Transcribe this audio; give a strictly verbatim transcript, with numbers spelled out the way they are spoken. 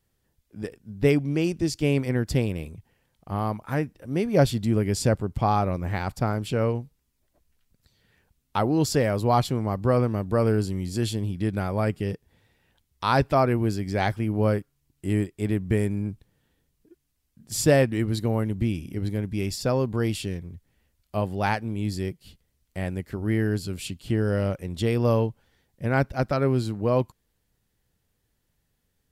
th- they made this game entertaining. Um, I maybe I should do like a separate pod on the halftime show. I will say I was watching with my brother. My brother is a musician. He did not like it. I thought it was exactly what it, it had been said it was going to be. It was going to be a celebration of Latin music and the careers of Shakira and J-Lo. And I, I thought it was well.